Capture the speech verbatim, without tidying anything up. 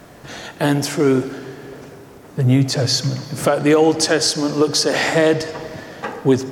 and through the New Testament. In fact, the Old Testament looks ahead with